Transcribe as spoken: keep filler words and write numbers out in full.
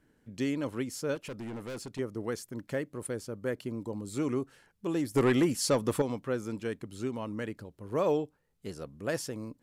Dean of Research at the University of the Western Cape, Professor Bheki Mngomezulu, believes the release of the former President Jacob Zuma on medical parole is a blessing